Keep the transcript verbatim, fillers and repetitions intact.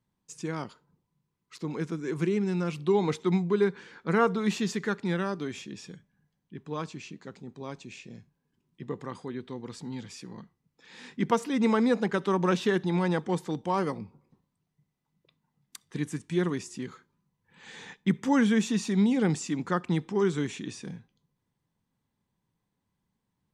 что это временный наш дом, и что мы были радующиеся, как не радующиеся, и плачущие, как не плачущие, ибо проходит образ мира сего. И последний момент, на который обращает внимание апостол Павел, тридцать первый стих. «И пользующийся миром сим, как не пользующийся,